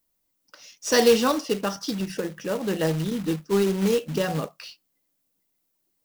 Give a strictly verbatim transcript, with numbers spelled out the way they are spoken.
Sa légende fait partie du folklore de la ville de Pohémé-Gamok.